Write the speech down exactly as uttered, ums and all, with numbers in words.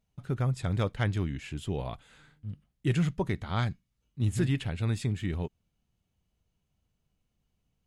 克刚强调探究与实作啊，嗯，也就是不给答案，你自己产生了兴趣以后。